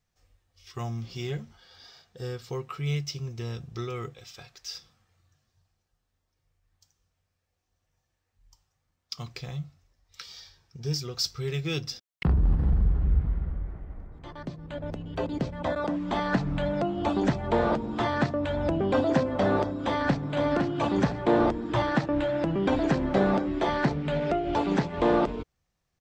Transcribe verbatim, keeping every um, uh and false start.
from here uh, for creating the blur effect. Okay, this looks pretty good.